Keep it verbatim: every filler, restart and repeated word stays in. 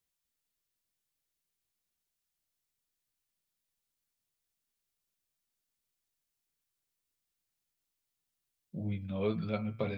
Uy, no, o sea, me parece